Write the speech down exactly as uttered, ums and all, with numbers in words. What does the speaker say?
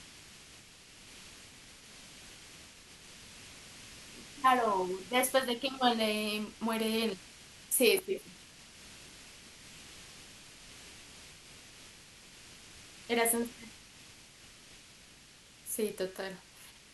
Claro, después de que muere, muere él. Sí, sí, sí. Era sen- Sí, total.